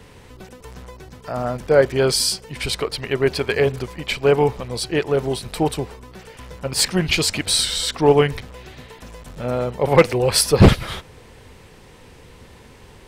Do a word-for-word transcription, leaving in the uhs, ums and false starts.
And the idea is you've just got to make your way to the end of each level, and there's eight levels in total. And the screen just keeps scrolling. Um, I've already lost time.